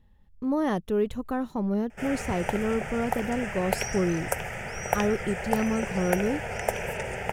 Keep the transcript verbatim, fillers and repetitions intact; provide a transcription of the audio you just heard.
মই আঁতৰি থকাৰ সময়ত মোৰ চাইকেলৰ ওপৰত এডাল গছ পৰিল আৰু এতিয়া মই ঘৰলৈ